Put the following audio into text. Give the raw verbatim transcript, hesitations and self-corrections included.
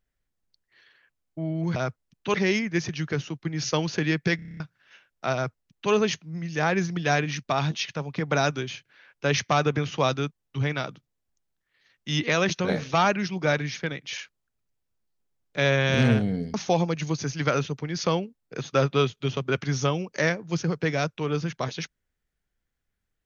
O uh, todo rei decidiu que a sua punição seria pegar uh, todas as milhares e milhares de partes que estavam quebradas da espada abençoada do reinado. E elas estão é. em vários lugares diferentes. É, hum. A forma de você se livrar da sua punição, da, da, da sua da prisão, é você vai pegar todas as partes.